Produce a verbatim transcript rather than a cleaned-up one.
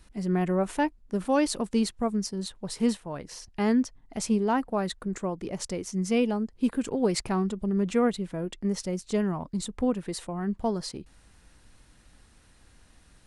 As a matter of fact, the voice of these provinces was his voice, and, as he likewise controlled the estates in Zeeland, he could always count upon a majority vote in the States General in support of his foreign policy.